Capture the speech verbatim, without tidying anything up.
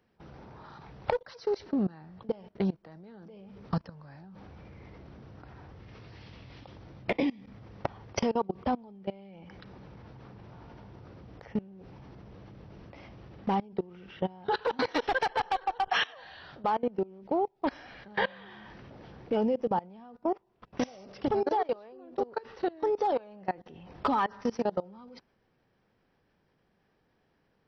꼭 하시고 싶은 말이 네. 있다면 네. 어떤 거예요? 제가 못한 건데 그 많이 놀으라 많이 놀고 연애도 많이 하고 혼자 여행도 똑같아. 혼자 여행 가기 그거 아직도 제가 너무 하고 싶어요.